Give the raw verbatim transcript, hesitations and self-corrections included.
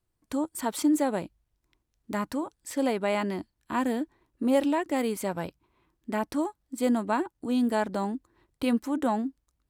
थ' साबसिन जाबाय। दाथ' सोलायबायानो आरो मेर्ला गारि जाबाय। दाथ' जेन'बा उइंगार दं, टेम्फु दं।